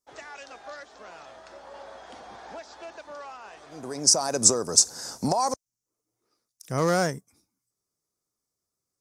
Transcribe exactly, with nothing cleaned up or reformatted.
Out in the first round. Withstood the barrage. Ringside observers. Marvel. All right.